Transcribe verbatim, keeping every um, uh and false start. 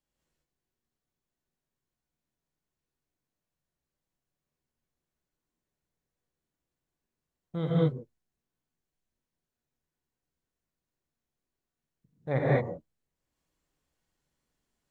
হুম হুম হুম। হ্যাঁ হ্যাঁ।